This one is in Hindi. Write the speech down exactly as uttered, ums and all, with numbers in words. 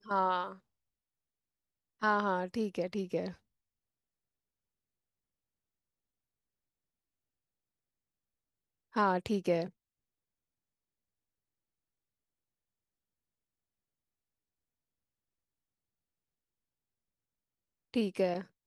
हाँ हाँ हाँ, ठीक है ठीक है। हाँ ठीक है। ठीक है।